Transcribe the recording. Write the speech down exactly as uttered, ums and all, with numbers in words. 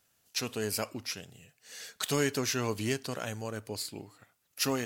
Čo to je za učenie? Kto je to, že ho vietor aj more poslúcha? Čo je